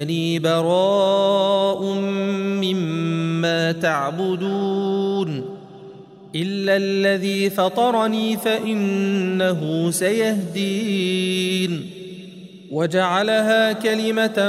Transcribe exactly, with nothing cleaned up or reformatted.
إني براء مما تعبدون إلا الذي فطرني فإنه سيهدين وجعلها كلمة